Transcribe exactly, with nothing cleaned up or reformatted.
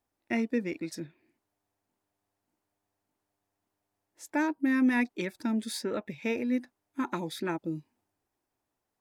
er i bevægelse. Start med at mærke efter, om du sidder behageligt og afslappet.